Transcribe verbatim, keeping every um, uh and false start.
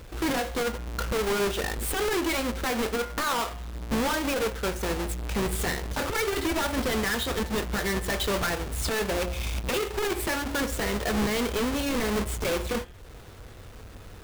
productive coercion. Someone getting pregnant without one of the other person's consent. According to the two thousand ten National Intimate Partner and Sexual Violence Survey, eight point seven percent of men in the United States